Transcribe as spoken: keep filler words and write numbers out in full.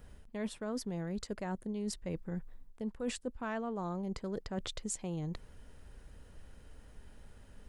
Nurse Rosemary took out the newspaper, then pushed the pile along until it touched his hand.